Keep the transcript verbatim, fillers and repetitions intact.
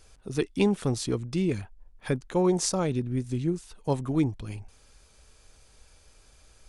The infancy of Dea had coincided with the youth of Gwynplaine.